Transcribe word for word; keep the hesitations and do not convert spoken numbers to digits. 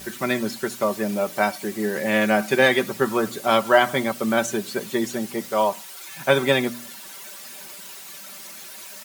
Church, my name is Chris Causey. I'm the pastor here, and uh, today I get the privilege of wrapping up a message that Jason kicked off at the beginning of